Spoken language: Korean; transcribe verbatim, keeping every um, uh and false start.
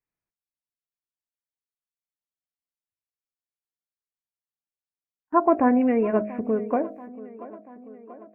하고 다니면 얘가 죽을걸?